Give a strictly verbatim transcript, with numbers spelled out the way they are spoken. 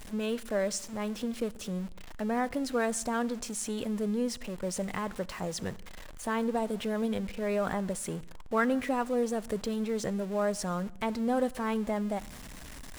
May first, nineteen fifteen, Americans were astounded to see in the newspapers an advertisement, signed by the German Imperial Embassy, warning travelers of the dangers in the war zone and notifying them that